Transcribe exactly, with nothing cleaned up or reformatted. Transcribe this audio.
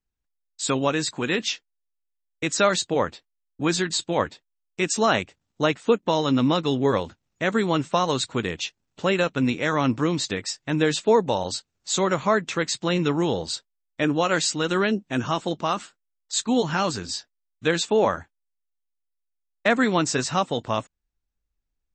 So what is Quidditch? It's our sport. Wizard sport. It's like, like football in the Muggle world, everyone follows Quidditch, played up in the air on broomsticks, and there's four balls, sorta hard to explain the rules. And what are Slytherin and Hufflepuff? School houses. There's four. Everyone says Hufflepuff.